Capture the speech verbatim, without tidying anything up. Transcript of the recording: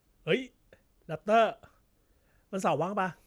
เฮ้ยแรปเตอร์วันเสาร์ว่างปะ